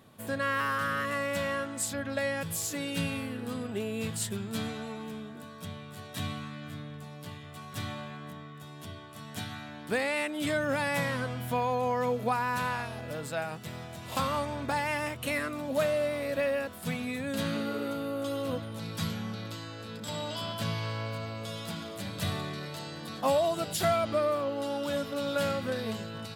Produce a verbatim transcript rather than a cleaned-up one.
Then I answered, let's see who needs who. Then you ran for a while as I hung back and waited for you. Oh, the trouble with loving